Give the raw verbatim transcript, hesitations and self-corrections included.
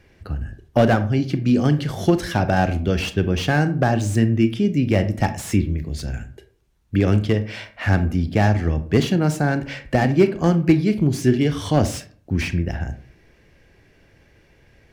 کنند. آدم‌هایی که بی آنکه خود خبر داشته باشند بر زندگی دیگری تأثیر می‌گذارند. بی آنکه همدیگر را بشناسند در یک آن به یک موسیقی خاص گوش می‌دهند.